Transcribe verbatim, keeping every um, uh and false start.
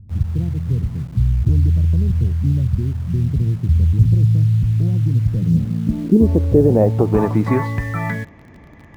Trade Corte o el departamento I más D dentro de tu propia empresa o alguien externo. ¿Quiénes acceden a estos beneficios?